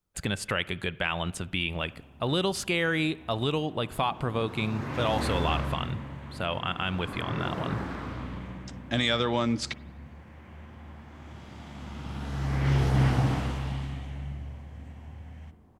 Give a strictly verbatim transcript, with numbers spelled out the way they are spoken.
it's going to strike a good balance of being like a little scary, a little like thought-provoking, but also a lot of fun. So I- I'm with you on that one. Any other ones?